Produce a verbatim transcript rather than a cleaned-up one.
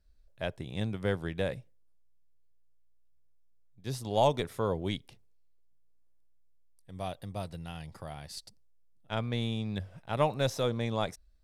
at the end of every day. Just log it for a week. And by, and by denying Christ. I mean, I don't necessarily mean like